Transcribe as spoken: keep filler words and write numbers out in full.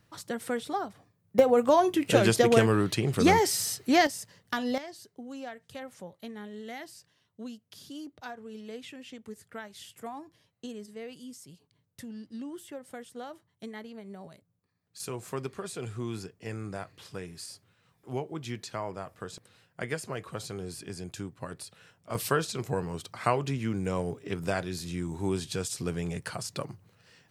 was their first love. They were going to church. It just they became were, a routine for them. Yes, yes. Unless we are careful and unless we keep our relationship with Christ strong, it is very easy to lose your first love and not even know it. So for the person who's in that place, what would you tell that person? I guess my question is is in two parts. Uh, first and foremost, how do you know if that is you who is just living a custom?